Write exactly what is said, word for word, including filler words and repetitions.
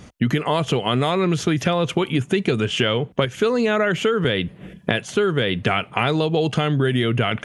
You can also anonymously tell us what you think of the show by filling out our survey at survey dot i love old time radio dot